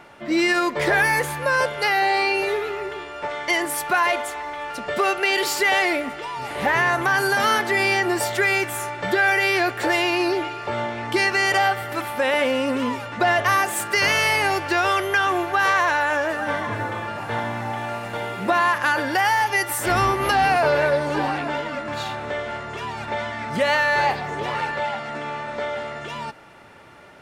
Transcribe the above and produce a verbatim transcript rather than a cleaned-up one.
You curse my name in spite to put me to shame. You have my laundry in the streets, dirty or clean. Give it up for fame, but I still don't know why. Why I love it so much. Yeah.